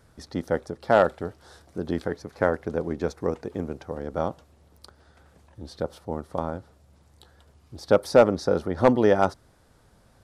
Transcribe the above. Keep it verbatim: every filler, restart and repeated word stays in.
these defects of character, the defects of character that we just wrote the inventory about in steps four and five. And step seven says we humbly ask